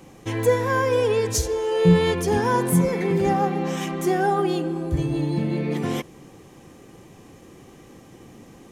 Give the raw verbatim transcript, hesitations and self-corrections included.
的一切的滋养都因你